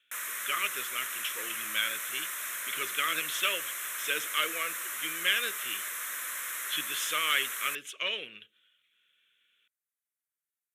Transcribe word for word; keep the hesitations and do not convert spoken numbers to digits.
God does not control humanity because God himself says, I want humanity to decide on its own.